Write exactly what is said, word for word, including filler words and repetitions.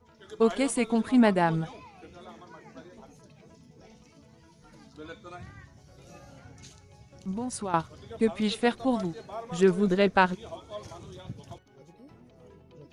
Ok, c'est compris, madame. Bonsoir. Que puis-je faire pour vous? Je voudrais parler.